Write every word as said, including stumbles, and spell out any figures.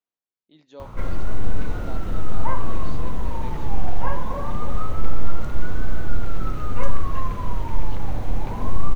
Il gioco è stato presentato da Marvel